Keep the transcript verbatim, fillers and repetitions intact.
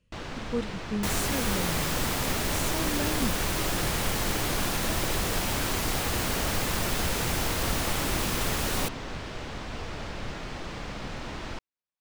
It would have been so lonely, so lonely.